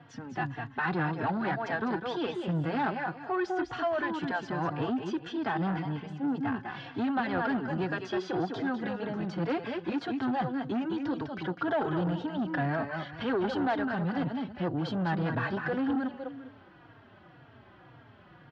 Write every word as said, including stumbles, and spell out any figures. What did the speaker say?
마력 영어 약자로 피에스인데요. 홀스 파워를 줄여서 에이치피라는 단위를 씁니다. 이 마력은 무게가 칠십오 킬로그램인 물체를 일 초 동안 일 미터 높이로 끌어올리는 힘이니까요. 백오십 마력 하면은 백오십 마리의 말이 끄는 힘으로